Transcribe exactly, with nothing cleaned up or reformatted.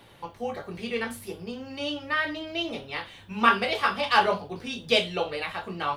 มาพูดกับคุณพี่ด้วยน้ำเสียงนิ่งๆหน้านิ่งๆอย่างเงี้ยมันไม่ได้ทำให้อารมณ์ของคุณพี่เย็นลงเลยนะคะคุณน้อง